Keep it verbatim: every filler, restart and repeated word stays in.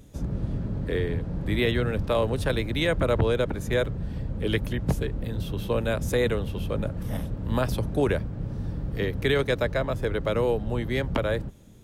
eh, diría yo, en un estado de mucha alegría para poder apreciar el eclipse en su zona cero, en su zona más oscura. Eh, creo que Atacama se preparó muy bien para esto.